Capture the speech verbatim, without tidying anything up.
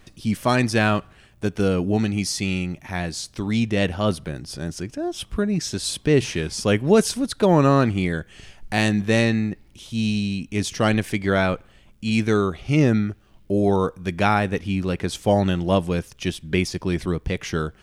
He finds out that the woman he's seeing has three dead husbands. And it's like, that's pretty suspicious. Like, what's what's going on here? And then he is trying to figure out either him or the guy that he like has fallen in love with just basically through a picture